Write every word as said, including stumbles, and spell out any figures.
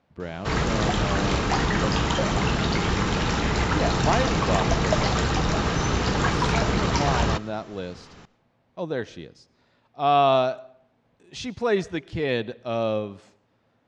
Brown. Yeah, Miley Bobbitt on that list. Oh, there she is. Uh, she plays the kid of